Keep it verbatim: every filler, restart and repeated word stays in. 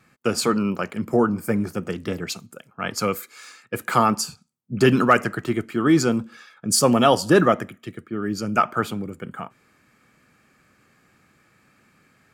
the certain like important things that they did or something, right? So if if Kant didn't write the Critique of Pure Reason and someone else did write the Critique of Pure Reason, that person would have been Kant.